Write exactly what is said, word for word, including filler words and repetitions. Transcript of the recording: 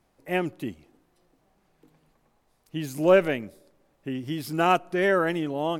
empty. He's living. He, he's not there any longer.